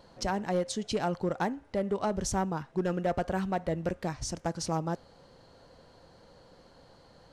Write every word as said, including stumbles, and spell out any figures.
bacaan ayat suci Al-Quran dan doa bersama guna mendapat rahmat dan berkah serta keselamatan.